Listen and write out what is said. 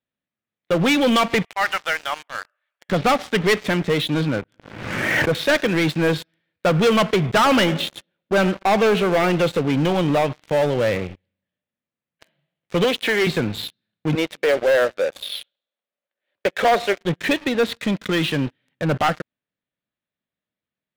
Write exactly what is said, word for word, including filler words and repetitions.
That we will not be part of their number. Because that's the great temptation, isn't it? The second reason is that we'll not be damaged when others around us that we know and love fall away. For those two reasons, we need to be aware of this. Because there, there could be this conclusion in the back of